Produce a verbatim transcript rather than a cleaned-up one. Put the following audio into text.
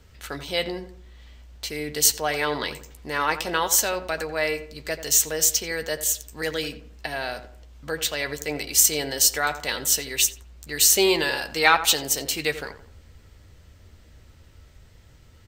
from hidden to display only. Now I can also, by the way, you've got this list here, that's really uh, virtually everything that you see in this drop down. So you're, you're seeing uh, the options in two different